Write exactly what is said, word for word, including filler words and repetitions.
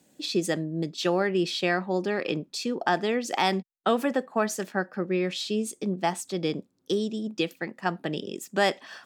She's a majority shareholder in two others, and over the course of her career, she's invested in eighty different companies. But